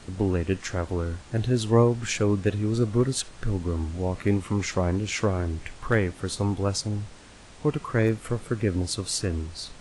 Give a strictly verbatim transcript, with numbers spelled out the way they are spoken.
a belated traveler, and his robe showed that he was a Buddhist pilgrim walking from shrine to shrine to pray for some blessing or to crave for forgiveness of sins.